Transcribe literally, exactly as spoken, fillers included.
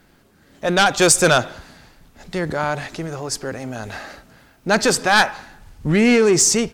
And not just in a, dear God, give me the Holy Spirit, amen. Not just that, really seek